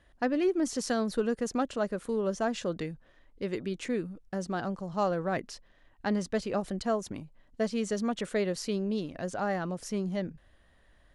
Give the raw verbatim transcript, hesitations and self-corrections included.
I believe Mister Solmes will look as much like a fool as I shall do, if it be true, as my uncle Harlowe writes, and as Betty often tells me, that he is as much afraid of seeing me as I am of seeing him.